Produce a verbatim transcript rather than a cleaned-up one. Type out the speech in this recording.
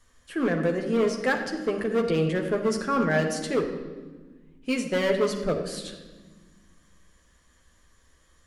remember that he has got to think of the danger from his comrades, too. He's there at his post.